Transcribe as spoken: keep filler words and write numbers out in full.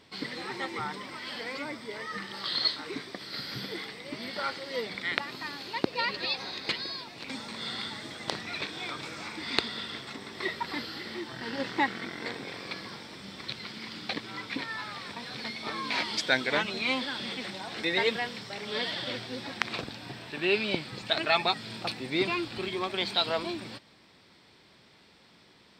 Instagram. Bibim. Bibim Instagram, Pak. Bibim. Kurang cuma ke Instagram.